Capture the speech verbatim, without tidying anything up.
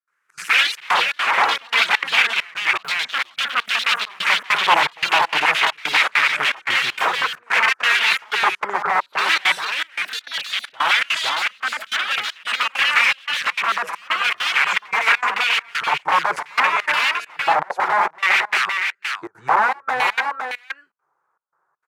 If you're a man,